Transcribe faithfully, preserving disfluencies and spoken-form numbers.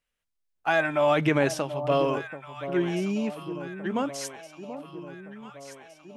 I don't know. I give myself about three, three months.